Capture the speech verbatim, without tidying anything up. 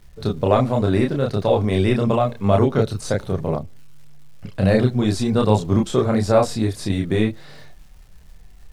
uit het belang van de leden, uit het algemeen ledenbelang, maar ook uit het sectorbelang. En eigenlijk moet je zien dat als beroepsorganisatie heeft C I B